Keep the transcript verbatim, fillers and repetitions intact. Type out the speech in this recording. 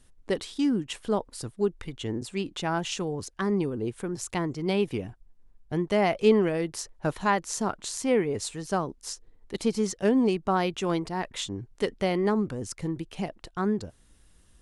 that huge flocks of wood pigeons reach our shores annually from Scandinavia, and their inroads have had such serious results that it is only by joint action that their numbers can be kept under.